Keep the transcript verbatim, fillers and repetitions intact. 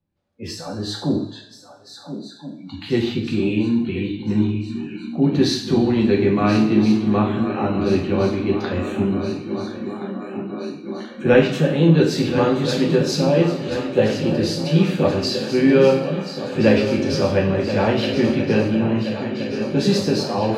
ist alles gut. In die Kirche gehen, beten, Gutes tun, in der Gemeinde mitmachen, andere Gläubige treffen. Vielleicht verändert sich manches mit der Zeit, vielleicht geht es tiefer als früher, vielleicht geht es auch einmal gleichgültiger hin. Das ist das Auf